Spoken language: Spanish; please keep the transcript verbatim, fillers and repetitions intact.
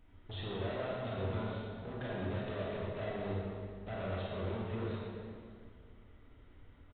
asegurada y además un candidato aceptable para las provincias